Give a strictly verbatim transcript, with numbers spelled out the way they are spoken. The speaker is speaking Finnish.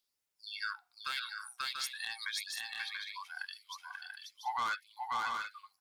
Kuka ei, kuka ei